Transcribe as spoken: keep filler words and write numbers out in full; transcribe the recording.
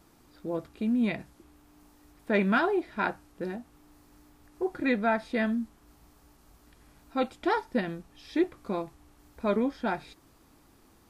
słodkim jest. W tej małej chatce ukrywa się, choć czasem szybko porusza się.